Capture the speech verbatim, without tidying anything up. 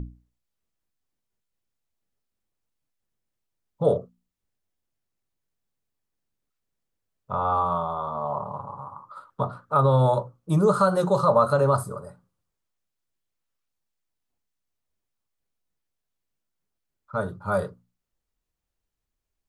ほう。ああ。まあ、あの、犬派、猫派分かれますよね。はい、はい。